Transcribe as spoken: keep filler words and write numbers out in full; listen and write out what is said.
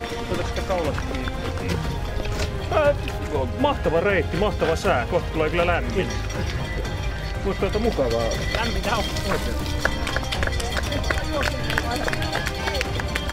Otatko sitä kaulattiin? Äh, mahtava reitti, mahtava sää. Kohta tulee kyllä lämmin. Musta on mukavaa. Lämmin on. Oikein.